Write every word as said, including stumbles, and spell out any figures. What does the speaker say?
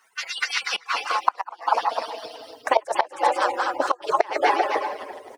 ใครจะใส่ใจสามารถเขาคิดแบบแบบ